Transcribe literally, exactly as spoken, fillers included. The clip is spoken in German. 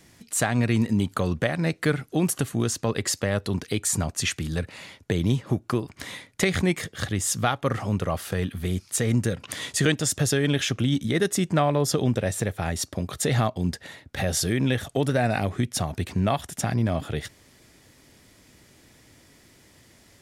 Die Sängerin Nicole Bernecker und der Fußballexperte und Ex-Nazi-Spieler Benny Huckel. Technik Chris Weber und Raphael W. Zender. Sie können das persönlich schon gleich jederzeit nachlesen unter s r f eins punkt c h und persönlich oder dann auch heute Abend nach der zehn Uhr Nachricht.